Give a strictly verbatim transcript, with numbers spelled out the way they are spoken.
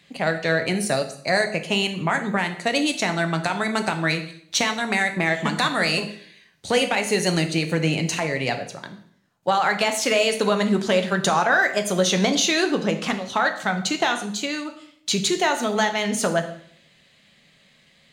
character in soaps, Erica Kane, Martin Brent, Cudahy Chandler, Montgomery Montgomery, Chandler Merrick Merrick Montgomery, played by Susan Lucci for the entirety of its run. Well, our guest today is the woman who played her daughter. It's Alicia Minshew, who played Kendall Hart from two thousand two to two thousand eleven. So let